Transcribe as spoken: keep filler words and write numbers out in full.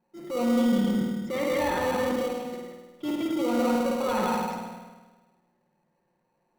For me, said the architect, keeping one of the parts.